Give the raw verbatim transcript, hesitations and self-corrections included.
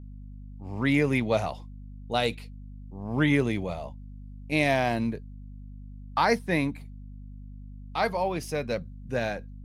really well, like really well. And I think I've always said that, that